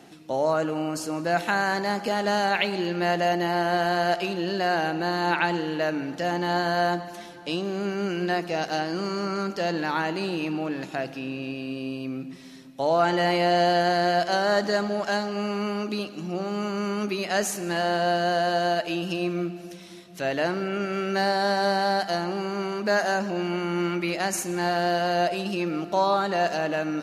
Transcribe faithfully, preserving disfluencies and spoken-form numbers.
قالوا سبحانك لا علم لنا إلا ما علمتنا إنك أنت العليم الحكيم قال يا آدم أنبئهم بأسمائهم فلما أنبأهم بأسمائهم قال ألم